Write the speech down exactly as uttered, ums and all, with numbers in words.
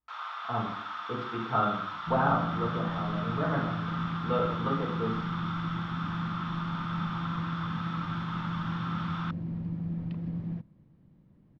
Um, it's become, wow, look at how many women are here. Look, look at this.